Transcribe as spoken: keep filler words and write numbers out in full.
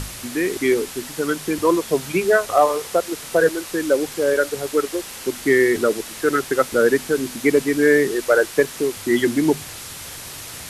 de que precisamente no los obliga a avanzar necesariamente en la búsqueda de grandes acuerdos, porque la oposición, en este caso la derecha, ni siquiera tiene eh, para el tercio que ellos mismos